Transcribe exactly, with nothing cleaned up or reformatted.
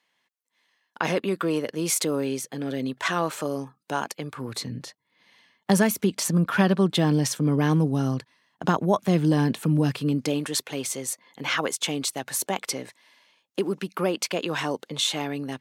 I hope you agree that these stories are not only powerful, but important. As I speak to some incredible journalists from around the world about what they've learned from working in dangerous places and how it's changed their perspective, it would be great to get your help in sharing their